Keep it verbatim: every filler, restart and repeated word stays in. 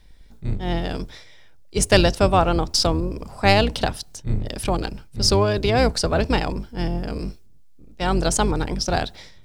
Mm. Eh, istället för att vara något som stjäl kraft mm. från en. För så, det har jag också varit med om eh, i andra sammanhang. Sådär.